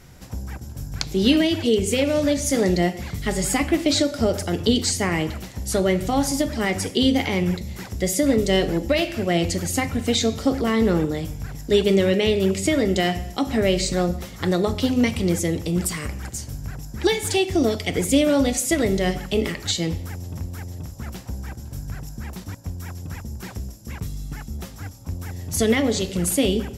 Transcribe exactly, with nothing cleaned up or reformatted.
The U A P zero-lid cylinder has a sacrificial cut on each side, so when force is applied to either end, the cylinder will break away to the sacrificial cut line only, leaving the remaining cylinder operational and the locking mechanism intact. Let's take a look at the zero-lift cylinder in action. So now, as you can see,